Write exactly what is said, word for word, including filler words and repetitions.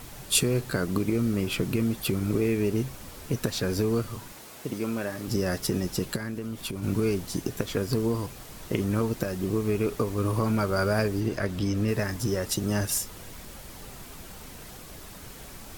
Cweka guri omu maisho g'emicungwa ebiri etashazibweho eri omu rangi ya kinekye kandi emicungwa egi etashazibweho eine obutaagi bubiri oburiho amababi abiri againe erangi ya kinyaatsi.